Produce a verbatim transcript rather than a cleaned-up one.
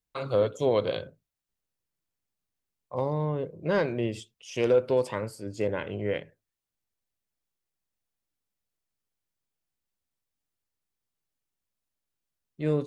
合作的。哦，那你学了多长时间啊？音乐？幼